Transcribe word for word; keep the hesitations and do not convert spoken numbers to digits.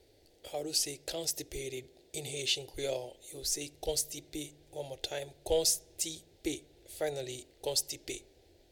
how to say constipated in Haitian Creole. You say constipé one more time. Constipé. Finally, constipé.